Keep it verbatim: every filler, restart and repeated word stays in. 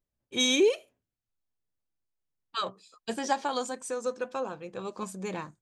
E, bom, você já falou, só que você usou outra palavra, então eu vou considerar.